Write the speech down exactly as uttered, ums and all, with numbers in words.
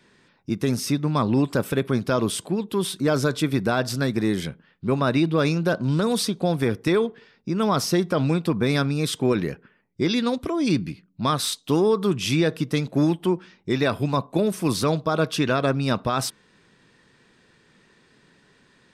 E tem sido uma luta frequentar os cultos e as atividades na igreja. Meu marido ainda não se converteu e não aceita muito bem a minha escolha. Ele não proíbe, mas todo dia que tem culto, ele arruma confusão para tirar a minha paz.